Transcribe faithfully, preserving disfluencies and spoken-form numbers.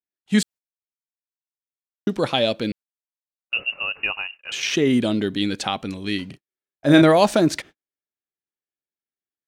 he was super high up in shade under being the top in the league. And then their offense